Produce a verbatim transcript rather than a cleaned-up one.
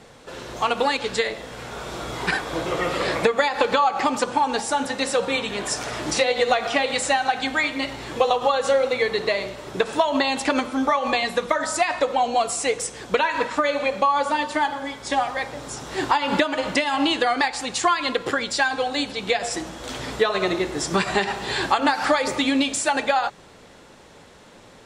On a blanket, Jay. The wrath of God comes upon the sons of disobedience. Jay, you're like, Kay, you sound like you're reading it. Well, I was earlier today. The flow man's coming from Romance, the verse after one one six. But I ain't Lecrae with bars, I ain't trying to reach on records. I ain't dumbing it down neither, I'm actually trying to preach. I ain't gonna leave you guessing. Y'all ain't gonna get this, but I'm not Christ, the unique son of God.